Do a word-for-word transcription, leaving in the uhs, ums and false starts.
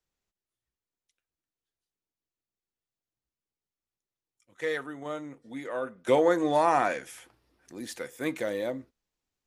Okay, everyone, we are going live. At least I think I am.